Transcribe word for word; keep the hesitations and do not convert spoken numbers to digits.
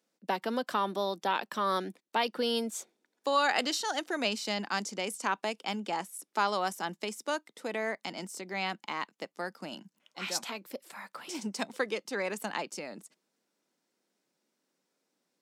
becca mccomble dot com. Bye, Queens. For additional information on today's topic and guests, follow us on Facebook, Twitter, and Instagram at Fit for a Queen. And Hashtag Fit for a Queen. Don't forget to rate us on iTunes.